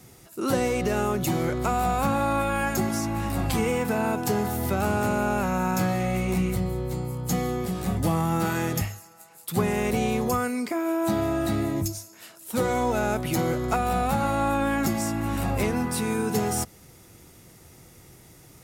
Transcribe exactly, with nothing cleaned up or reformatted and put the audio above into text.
Lay down your arms, give up the fight. One, twenty-one guns, throw up your arms into the